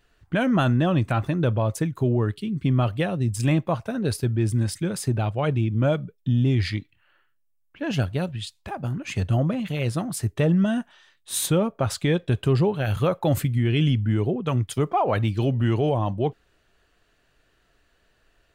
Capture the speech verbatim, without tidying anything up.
Puis là, un moment donné, on est en train de bâtir le coworking, puis il me regarde et dit, l'important de ce business-là, c'est d'avoir des meubles légers. Puis là, je regarde, puis je dis, tabarnouche, il a donc bien raison, c'est tellement ça parce que tu as toujours à reconfigurer les bureaux, donc tu ne veux pas avoir des gros bureaux en bois.